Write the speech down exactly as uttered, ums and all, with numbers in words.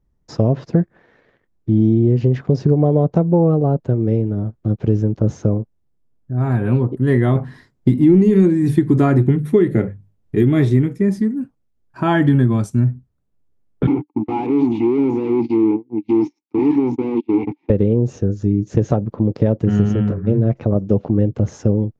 software e a gente conseguiu uma nota boa lá também na, na apresentação. Caramba, que legal. E, e o nível de dificuldade, como que foi, cara? Eu imagino que tenha sido hard o negócio, né? Vários dias aí de, de estudos, né, de referências, e você sabe como que é a T C C também, Uhum. né? Aquela documentação